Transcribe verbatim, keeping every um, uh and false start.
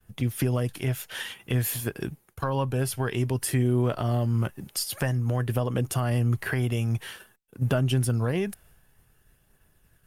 do you feel like if if Pearl Abyss were able to um, spend more development time creating dungeons and raids?